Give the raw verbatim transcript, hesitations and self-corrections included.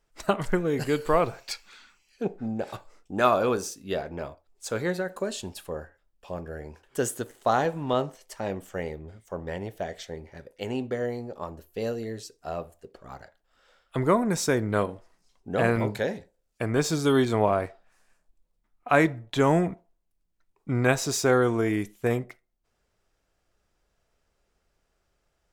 not really a good product. no, no, it was, yeah, no. So here's our questions for pondering. Does the five-month time frame for manufacturing have any bearing on the failures of the product? I'm going to say no. No, and, okay. And this is the reason why. I don't necessarily think